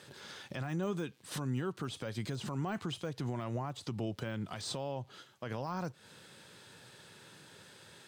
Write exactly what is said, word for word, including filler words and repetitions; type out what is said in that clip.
And I know that from your perspective, because from my perspective, when I watched the bullpen, I saw like a lot of